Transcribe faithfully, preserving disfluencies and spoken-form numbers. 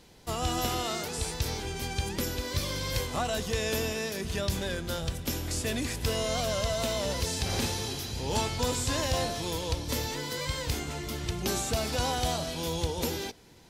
Άραγε για μένα ξενυχτάς όπως εγώ που σ' αγαπώ.